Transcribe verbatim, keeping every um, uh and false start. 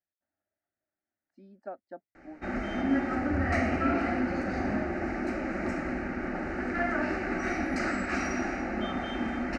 資質一般。